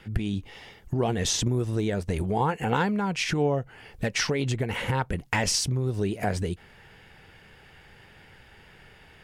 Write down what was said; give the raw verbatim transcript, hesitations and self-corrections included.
be run as smoothly as they want. And I'm not sure that trades are going to happen as smoothly as they